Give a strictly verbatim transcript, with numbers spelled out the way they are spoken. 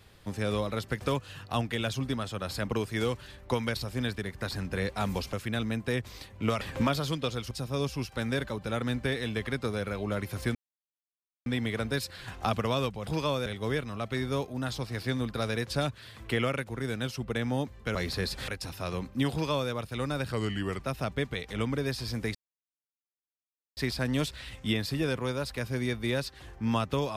Anunciado al respecto, aunque en las últimas horas se han producido conversaciones directas entre ambos, pero finalmente lo ha... Más asuntos. El rechazado suspender cautelarmente el decreto de regularización de inmigrantes aprobado por el juzgado del gobierno. Lo ha pedido una asociación de ultraderecha que lo ha recurrido en el Supremo, pero países rechazado. Y un juzgado de Barcelona ha dejado en libertad a Pepe, el hombre de sesenta y seis años y en silla de ruedas que hace diez días mató a